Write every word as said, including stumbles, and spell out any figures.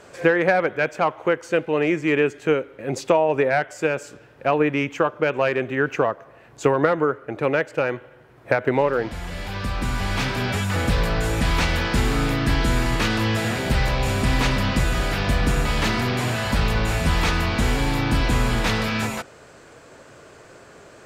There you have it. That's how quick, simple, and easy it is to install the Access L E D truck bed light into your truck. So remember, until next time, happy motoring.